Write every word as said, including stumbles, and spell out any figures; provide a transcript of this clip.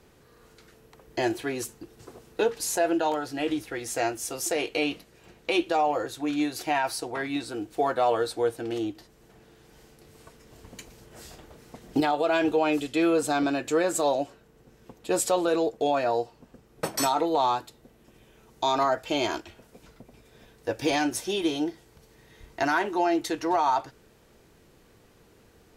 and three, oops, seven dollars and eighty-three cents. So say eight, eight dollars. We used half, so we're using four dollars worth of meat. Now what I'm going to do is I'm going to drizzle just a little oil, not a lot, on our pan. The pan's heating, and I'm going to drop